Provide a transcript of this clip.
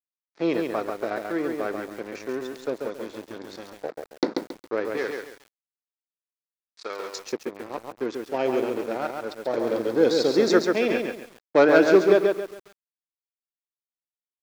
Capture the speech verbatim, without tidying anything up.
painted by the factory and by refinishers and so forth. Here's a good example right here. So it's chipping out. There's plywood under that. There's plywood under this. So these are painted. But as you'll get